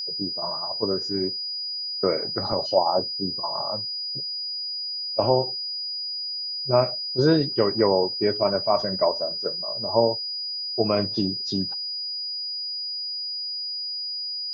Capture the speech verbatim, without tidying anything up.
的地方啊，或者是对就很滑的地方啊。然后那不是有有别团的发生高山症嘛，然后我们几几